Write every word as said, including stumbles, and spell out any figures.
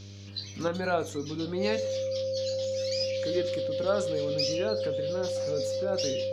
Нумерацию буду менять. Клетки тут разные, вон и девятка, тринадцать, двадцать пять.